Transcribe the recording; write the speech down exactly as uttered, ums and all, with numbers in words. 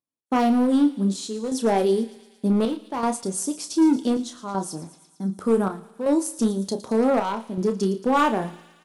Finally, when she was ready, they made fast a sixteen-inch hawser and put on full steam to pull her off into deep water.